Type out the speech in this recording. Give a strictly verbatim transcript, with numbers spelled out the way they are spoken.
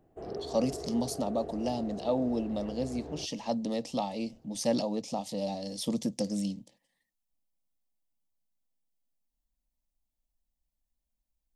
خريطة المصنع بقى كلها من أول ما الغاز يخش لحد ما يطلع إيه مسال أو يطلع في صورة التخزين.